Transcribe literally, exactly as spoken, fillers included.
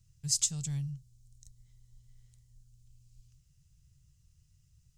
those children.